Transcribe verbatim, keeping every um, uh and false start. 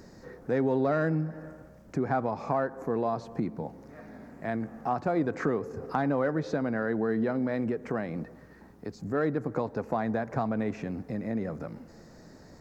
They will learn to have a heart for lost people. And I'll tell you the truth. I know every seminary where young men get trained. It's very difficult to find that combination in any of them.